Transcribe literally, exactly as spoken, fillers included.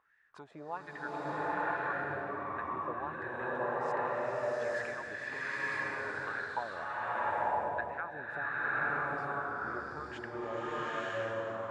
So she landed her key, and with a light metal step, she scaled the stairs to the car, and Howland found her. We approached the